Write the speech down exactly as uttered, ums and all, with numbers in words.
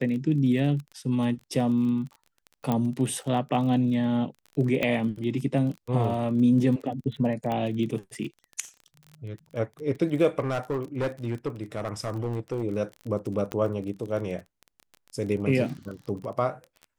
dan itu dia semacam kampus lapangannya U G M. Jadi kita hmm. uh, minjem kampus mereka gitu sih. Itu juga pernah aku lihat di YouTube di Karang Sambung itu, lihat batu-batuannya gitu kan ya. Sedimen iya. apa